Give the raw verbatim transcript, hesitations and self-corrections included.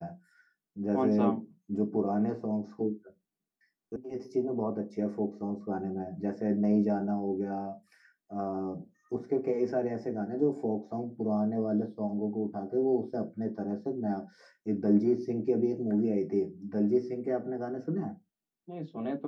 जैसे कौन-सा? जो पुराने सॉन्ग्स को ये इस चीज़ में बहुत अच्छी है फ़ोक सॉन्ग्स गाने में, जैसे नहीं जाना हो गया अ, उसके कई सारे ऐसे गाने जो फ़ोक सॉन्ग पुराने वाले सॉन्गों को उठा के वो उसे अपने तरह से नया एक दलजीत सिंह की अभी एक मूवी आई थी, दलजीत सिंह के आपने गाने सुने हैं? नहीं, सुने तो